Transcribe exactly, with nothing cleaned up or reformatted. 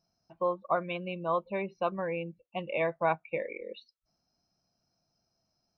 vessels are mainly military submarines and aircraft carriers.